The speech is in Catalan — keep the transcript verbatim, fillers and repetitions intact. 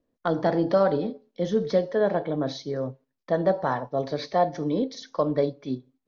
El territori és objecte de reclamació tant de part dels Estats Units com d'Haití.